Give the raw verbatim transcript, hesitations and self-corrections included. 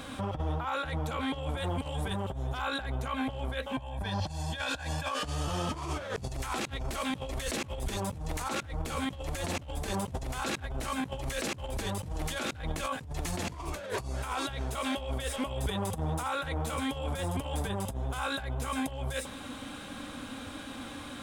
I like to move it, move it. I like to move it, move it. You like to move it. I like to move it, move it. I like to move it, move it. I like to move it, move it. You like to move it. I like to move it, move it. I like to move it, move it. I like to move it.